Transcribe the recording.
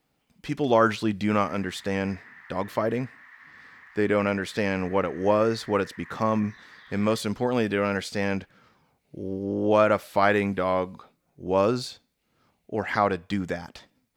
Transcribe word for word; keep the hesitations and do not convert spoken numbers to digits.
people largely do not understand dogfighting. They don't understand what it was, what it's become, and most importantly, they don't understand what a fighting dog was or how to do that.